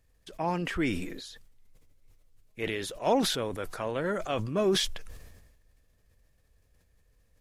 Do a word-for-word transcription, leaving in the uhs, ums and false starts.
on trees. It is also the color of most